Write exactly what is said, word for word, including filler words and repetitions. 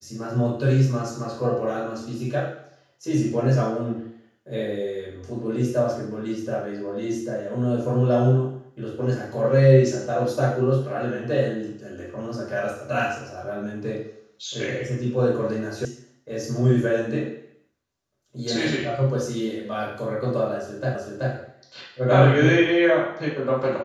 sí, más motriz, más, más corporal, más física. Sí, si pones a un eh, futbolista, basquetbolista, beisbolista y a uno de Fórmula uno y los pones a correr y saltar obstáculos, probablemente el, el de Fórmula se va a quedar hasta atrás. O sea, realmente eh, ese Sí, tipo de coordinación es muy diferente. Y en sí, ese sí. caso, pues sí, va a correr con toda la desventaja. desventaja. Pero Claro, yo también, diría, sí, perdón, perdón.